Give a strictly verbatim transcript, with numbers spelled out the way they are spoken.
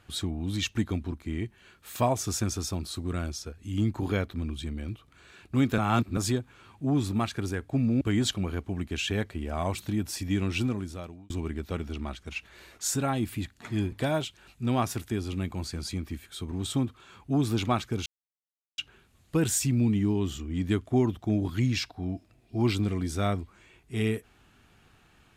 o seu uso e explicam porquê, falsa sensação de segurança e incorreto manuseamento. No entanto, na Indonésia, o uso de máscaras é comum. Países como a República Checa e a Áustria decidiram generalizar o uso obrigatório das máscaras. Será eficaz? Não há certezas nem consenso científico sobre o assunto. O uso das máscaras parcimonioso e de acordo com o risco ou generalizado é